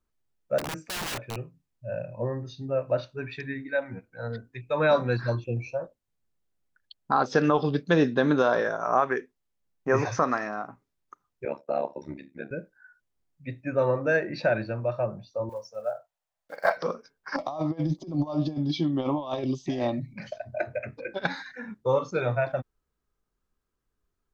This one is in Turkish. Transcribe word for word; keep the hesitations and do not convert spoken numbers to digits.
Ben de staj yapıyorum. Ee, onun dışında başka da bir şeyle ilgilenmiyorum. Yani diplomayı almaya çalışıyorum şu an. Ha senin okul bitmedi değil mi daha ya? Abi yazık sana ya. Yok, daha okulum bitmedi. Bittiği zaman da iş arayacağım bakalım işte ondan sonra. Abi ben hiç seni bulabileceğini düşünmüyorum ama hayırlısı yani. Doğru söylüyorum kanka.